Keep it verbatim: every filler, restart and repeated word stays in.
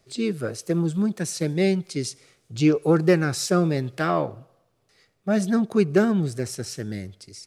positivas, temos muitas sementes de ordenação mental, mas não cuidamos dessas sementes.